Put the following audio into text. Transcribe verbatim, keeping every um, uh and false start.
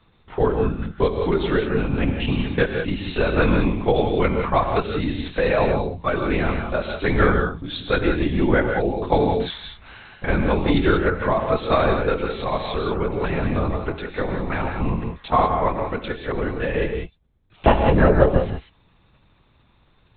important book was written in nineteen fifty-seven called When Prophecies Fail by Leon Festinger, who studied the U F O cult. And the leader had prophesied that a saucer would land on a particular mountain top on a particular day. Festinger was